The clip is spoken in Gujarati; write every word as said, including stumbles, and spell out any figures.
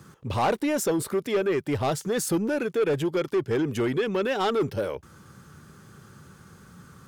ભારતીય સંસ્કૃતિ અને ઇતિહાસને સુંદર રીતે રજૂ કરતી ફિલ્મ જોઈને મને આનંદ થયો.